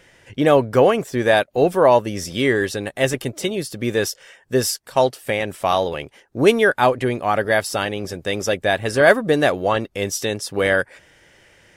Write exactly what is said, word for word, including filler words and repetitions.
You know, going through that over all these years, and as it continues to be this this cult fan following, when you're out doing autograph signings and things like that, has there ever been that one instance where